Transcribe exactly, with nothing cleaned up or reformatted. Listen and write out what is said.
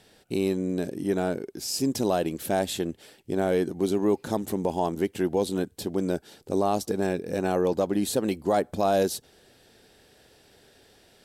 in, you know, scintillating fashion. You know, it was a real come-from-behind victory, wasn't it, to win the, the last N R L W. So many great players